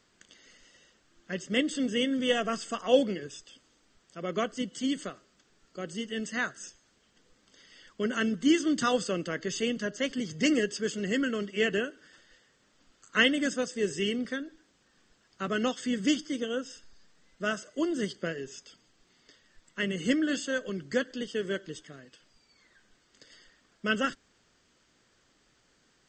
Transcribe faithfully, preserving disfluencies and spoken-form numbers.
Als Menschen sehen wir, was vor Augen ist. Aber Gott sieht tiefer. Gott sieht ins Herz. Und an diesem Taufsonntag geschehen tatsächlich Dinge zwischen Himmel und Erde. Einiges, was wir sehen können, aber noch viel Wichtigeres, was unsichtbar ist. Eine himmlische und göttliche Wirklichkeit. Man sagt,